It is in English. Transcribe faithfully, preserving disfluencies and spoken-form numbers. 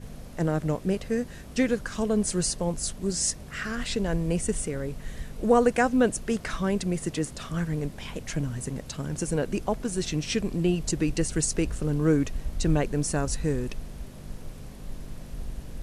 and I've not met her, Judith Collins' response was harsh and unnecessary. While the government's be kind message is tiring and patronising at times, isn't it, the opposition shouldn't need to be disrespectful and rude to make themselves heard.